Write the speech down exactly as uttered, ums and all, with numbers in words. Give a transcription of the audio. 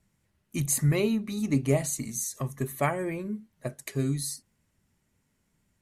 It may be the gases of the firing that cause